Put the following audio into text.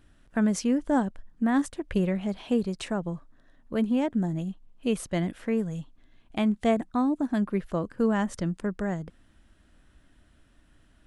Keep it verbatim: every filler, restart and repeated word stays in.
From his youth up, Master Peter had hated trouble. When he had money, he spent it freely, and fed all the hungry folk who asked him for bread.